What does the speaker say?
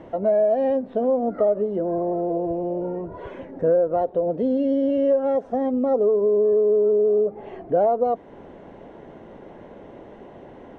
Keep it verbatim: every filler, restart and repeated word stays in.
Amène son pavillon. Que va-t-on dire à Saint-Malo d'avoir